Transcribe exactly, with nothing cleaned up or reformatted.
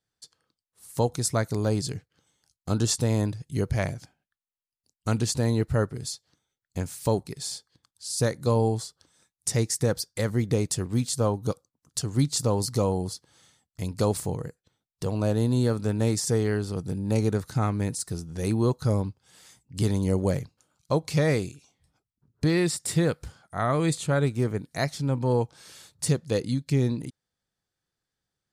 Focus like a laser. Understand your path. Understand your purpose and focus. Set goals. Take steps every day to reach those to reach those goals and go for it. Don't let any of the naysayers or the negative comments, because they will come, get in your way. Okay, biz tip. I always try to give an actionable tip that you can